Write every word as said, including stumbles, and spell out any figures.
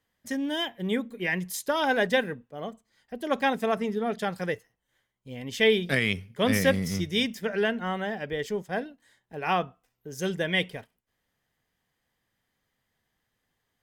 انه نيو يعني تستاهل اجرب، عرفت؟ حتى لو كانت ثلاثين دولار كان خذيتها. يعني شيء كونسبت جديد فعلا. انا ابي اشوف هل العاب زلدا ميكر